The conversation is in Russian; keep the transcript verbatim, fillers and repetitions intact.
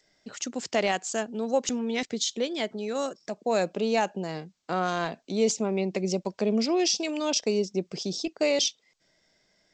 Не хочу повторяться. Ну, в общем, у меня впечатление от нее такое приятное. А, есть моменты, где покринжуешь немножко, есть где похихикаешь.